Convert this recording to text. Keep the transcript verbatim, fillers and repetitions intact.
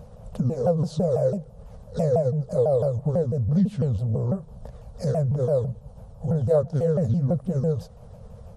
to the other side, and uh, where the bleachers were, and uh, when we got there, he looked at us